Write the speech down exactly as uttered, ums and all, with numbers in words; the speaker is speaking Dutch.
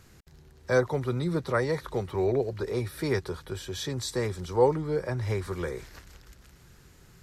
Er komt een nieuwe trajectcontrole op de E veertig tussen Sint-Stevens-Woluwe en Heverlee.